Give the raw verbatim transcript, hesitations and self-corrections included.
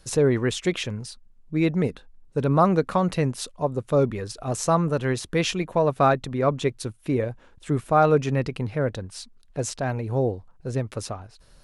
necessary restrictions, we admit that among the contents of the phobias are some that are especially qualified to be objects of fear through phylogenetic inheritance, as Stanley Hall has emphasized.